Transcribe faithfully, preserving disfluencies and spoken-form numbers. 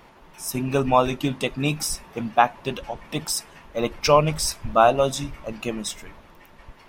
Single-molecule techniques impacted optics, electronics, biology, and chemistry.